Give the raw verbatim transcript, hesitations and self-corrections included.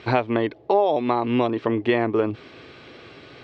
I have made all my money from gambling.